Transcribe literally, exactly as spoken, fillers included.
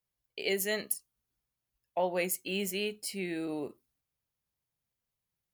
isn't always easy to